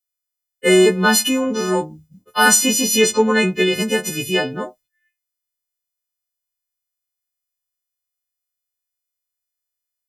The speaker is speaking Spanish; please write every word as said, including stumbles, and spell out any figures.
Eh, más que un... Ah, sí, sí, sí, es como una inteligencia artificial, ¿no?